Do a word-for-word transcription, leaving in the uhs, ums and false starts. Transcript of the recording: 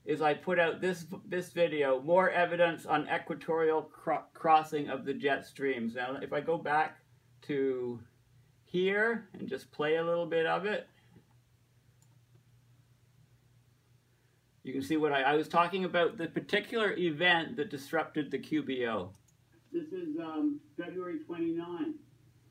is I put out this this video, more evidence on equatorial cro crossing of the jet streams. Now, if I go back to here and just play a little bit of it, you can see what I, I was talking about, the particular event that disrupted the Q B O. This is um, February twenty-ninth.